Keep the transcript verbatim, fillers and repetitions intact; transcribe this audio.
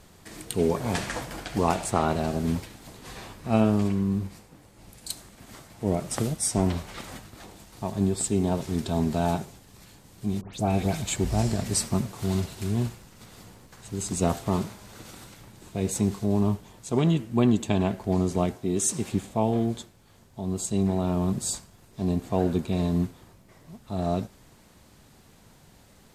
or at right side Avenue. Um, Alright, so that's some, um, oh, and you'll see now that we've done that, we need to bag out, actual bag out this front corner here. So this is our front facing corner. So when you when you turn out corners like this, if you fold on the seam allowance and then fold again, uh,